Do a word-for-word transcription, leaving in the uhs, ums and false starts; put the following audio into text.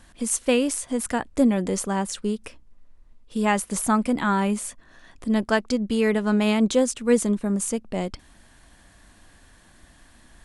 His face has got thinner this last week. He has the sunken eyes, the neglected beard of a man just risen from a sickbed.